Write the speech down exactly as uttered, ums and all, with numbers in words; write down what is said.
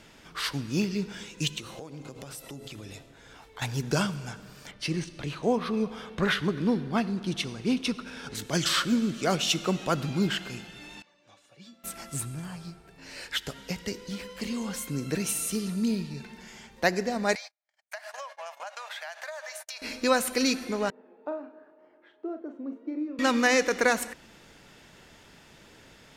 Шумели и тихонько постукивали. А недавно через прихожую прошмыгнул маленький человечек с большим ящиком под мышкой. Но Фриц знает, что это их крестный Дроссельмейер. Тогда Мария захлопала в ладоши от радости и воскликнула: «А, что-то смастерил нам на этот раз